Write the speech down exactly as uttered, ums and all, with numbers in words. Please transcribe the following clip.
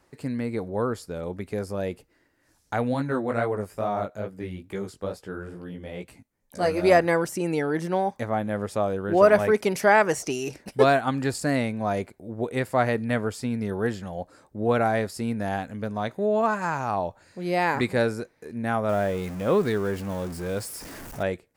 It can make it worse, though, because, like, I wonder what I would have thought of the Ghostbusters remake. Like, uh, if you had never seen the original? If I never saw the original. What a like, freaking travesty. But I'm just saying, like, w- if I had never seen the original, would I have seen that and been like, wow. Yeah. Because now that I know the original exists, like,